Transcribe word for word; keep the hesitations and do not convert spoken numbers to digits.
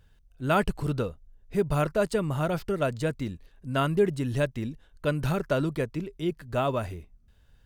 लाठखुर्द हे भारताच्या महाराष्ट्र राज्यातील नांदेड जिल्ह्यातील कंधार तालुक्यातील एक गाव आहे.